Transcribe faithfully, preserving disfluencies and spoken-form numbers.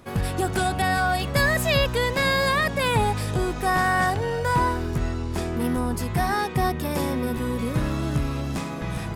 横顔愛しくなって浮かんだに文字が駆け巡る